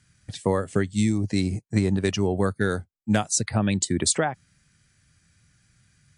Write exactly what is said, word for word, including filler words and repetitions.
for, for you, the, the individual worker, not succumbing to distraction.